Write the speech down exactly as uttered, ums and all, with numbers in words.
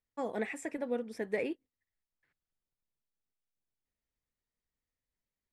اه انا حاسه كده برضو، صدقي.